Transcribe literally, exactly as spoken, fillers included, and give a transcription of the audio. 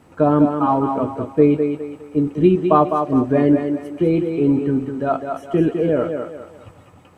come out of the pit in three puffs and went straight into the still air.